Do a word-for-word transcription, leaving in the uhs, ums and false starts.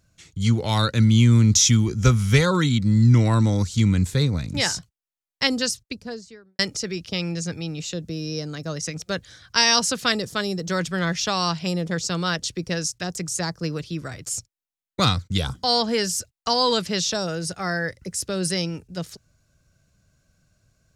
you are immune to the very normal human failings. Yeah. And just because you're meant to be king doesn't mean you should be and like all these things. But I also find it funny that George Bernard Shaw hated her so much because that's exactly what he writes. Well, yeah. All his, all of his shows are exposing the